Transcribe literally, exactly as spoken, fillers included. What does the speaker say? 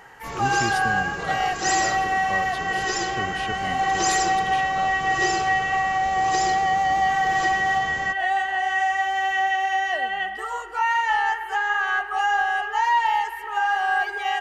Bluetooth thing will work after the parts are, they were shipping to us for us to ship out.